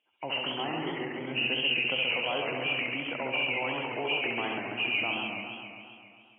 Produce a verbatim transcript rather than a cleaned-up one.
Auf Gemeindeebene setzt sich das Verwaltungsgebiet aus neun Großgemeinden zusammen.